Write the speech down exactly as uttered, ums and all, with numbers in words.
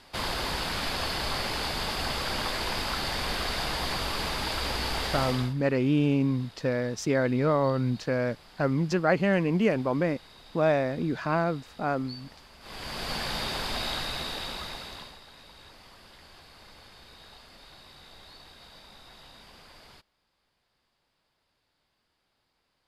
From Medellin to Sierra Leone to um, right here in India, in Bombay, where you have um,